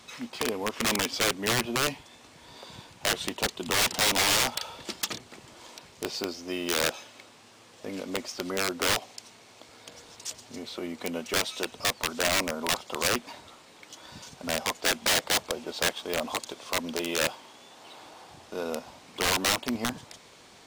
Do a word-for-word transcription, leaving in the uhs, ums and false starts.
Okay, working on my side mirror today. I actually took the door panel off. This is the uh, thing that makes the mirror go. So you can adjust it up or down or left to right. And I hooked that back up. I just actually unhooked it from the, uh, the door mounting here.